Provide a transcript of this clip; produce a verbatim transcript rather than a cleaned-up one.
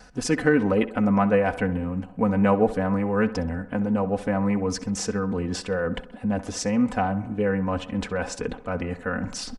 This occurred late on the Monday afternoon when the Noble family were at dinner, and the Noble family was considerably disturbed, and at the same time very much interested by the occurrence.